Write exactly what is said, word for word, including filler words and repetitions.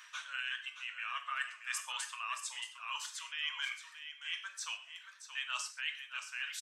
in die Bearbeitung des Postulats aufzunehmen. Ebenso den Aspekt der Selbst